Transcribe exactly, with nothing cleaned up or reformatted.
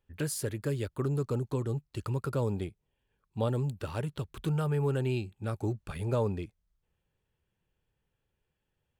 Address సరిగ్గా ఎక్కడుందో కనుక్కోవడం తికమకగా ఉంది. మనం దారి తప్పుతున్నామేమోనని నాకు భయంగా ఉంది.